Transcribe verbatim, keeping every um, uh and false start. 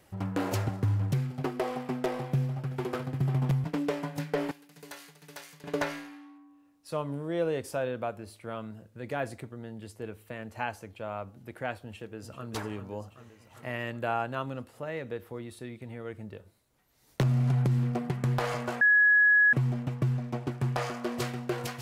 So I'm really excited about this drum. The guys at Cooperman just did a fantastic job. The craftsmanship is unbelievable. And uh, now I'm going to play a bit for you so you can hear what it can do.